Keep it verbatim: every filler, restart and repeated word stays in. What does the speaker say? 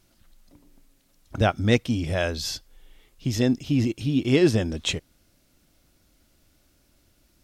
that Mickey has, he's in, he's, he is in the chair.